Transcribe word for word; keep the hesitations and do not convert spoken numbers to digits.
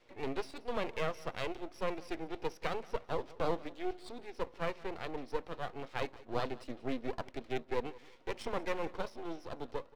Und das wird nur mein erster Eindruck sein, deswegen wird das ganze Aufbauvideo zu dieser Pfeife in einem separaten High-Quality-Review abgedreht werden. Jetzt schon mal gerne ein kostenloses Abo